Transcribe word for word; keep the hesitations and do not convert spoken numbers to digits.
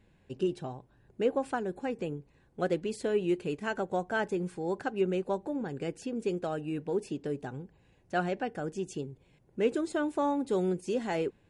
基礎。美國法律規定，我哋必須與其他嘅國家政府給予美國公民嘅簽證待遇保持對等。就喺不久之前，美中雙方仲只係